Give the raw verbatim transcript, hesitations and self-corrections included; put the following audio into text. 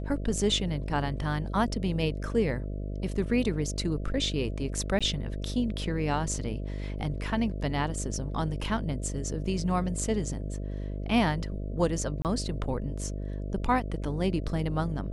Her position in Carantan ought to be made clear if the reader is to appreciate the expression of keen curiosity and cunning fanaticism on the countenances of these Norman citizens, and, what is of most importance, the part that the lady played among them.